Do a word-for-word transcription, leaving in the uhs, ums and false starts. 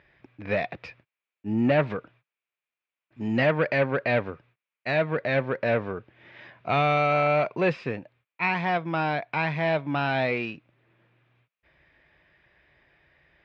that never, never, ever, ever, ever, ever, ever. Uh, listen, I have my, I have my,